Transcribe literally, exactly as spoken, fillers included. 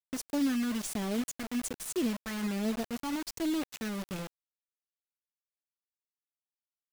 His former moody sides had been succeeded by a mood that was almost a natural again.